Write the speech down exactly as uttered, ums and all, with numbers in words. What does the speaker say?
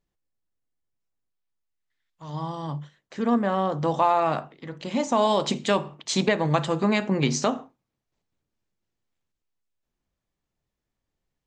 아, 그러면 너가 이렇게 해서 직접 집에 뭔가 적용해 본 게 있어?